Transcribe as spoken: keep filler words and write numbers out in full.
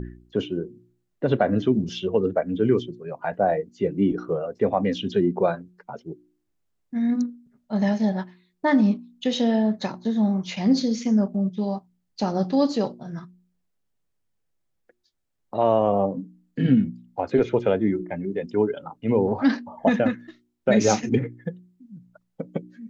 就是，但是百分之五十或者是百分之六十左右还在简历和电话面试这一关卡住。嗯，我了解了。那你就是找这种全职性的工作，找了多久了呢？呃，哇，这个说起来就有感觉有点丢人了，因为我好像在没事。两